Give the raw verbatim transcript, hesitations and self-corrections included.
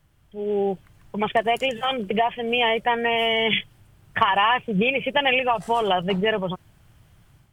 που, που μας κατέκλυζαν. Την κάθε μία ήταν ε, χαρά, συγκίνηση, ήταν λίγο απ' όλα. Δεν ξέρω πώς να